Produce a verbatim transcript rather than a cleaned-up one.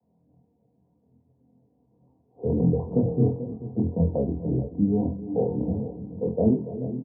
En los casos desaparece activo o no total,